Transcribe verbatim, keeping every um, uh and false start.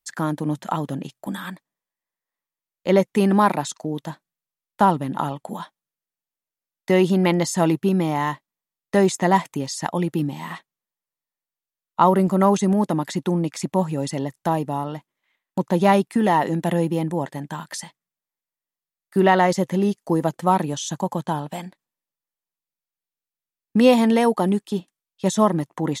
skaantunut auton ikkunaan. Elettiin marraskuuta, talven alkua. Töihin mennessä oli pimeää, töistä lähtiessä oli pimeää. Aurinko nousi muutamaksi tunniksi pohjoiselle taivaalle, mutta jäi kylää ympäröivien vuorten taakse. Kyläläiset liikkuivat varjossa koko talven. Miehen leuka nyki ja sormet puristuivat